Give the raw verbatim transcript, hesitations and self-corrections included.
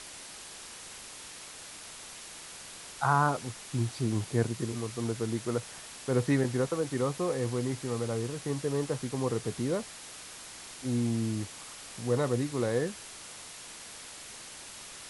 Ah, Jim Jim Carrey tiene un montón de películas. Pero sí, Mentiroso, Mentiroso es buenísima. Me la vi recientemente, así como repetida. Y uf, buena película, ¿eh?